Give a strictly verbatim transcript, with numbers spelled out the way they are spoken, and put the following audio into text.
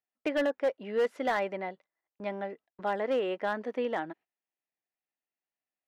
കുട്ടികളൊക്കെ യു എസിലായതിനാൽ ഞങ്ങൾ വളരെ ഏകാന്തതയിലാണ്.